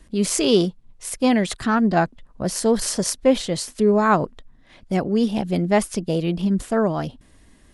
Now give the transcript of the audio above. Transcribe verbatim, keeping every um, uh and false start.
You see, Skinner's conduct was so suspicious throughout that we have investigated him thoroughly.